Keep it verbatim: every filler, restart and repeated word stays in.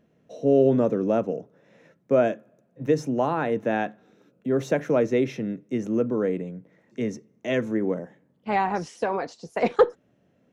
whole nother level. But this lie that your sexualization is liberating is everywhere. Okay, I have so much to say.